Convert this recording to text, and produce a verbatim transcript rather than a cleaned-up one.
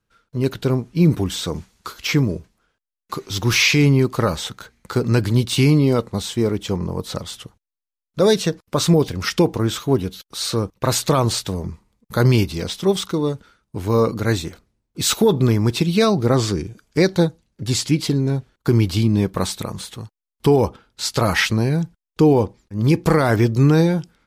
некоторым импульсом. К чему? К сгущению красок, к нагнетению атмосферы темного царства. Давайте посмотрим, что происходит с пространством комедии Островского в «Грозе». Исходный материал «Грозы» – это действительно комедийное пространство. То страшное, то неправедное,